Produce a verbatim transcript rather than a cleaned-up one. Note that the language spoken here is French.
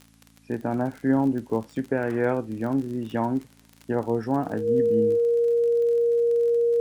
C'est un affluent du cours supérieur du Yangtze Jiang qu'il rejoint à Yibin.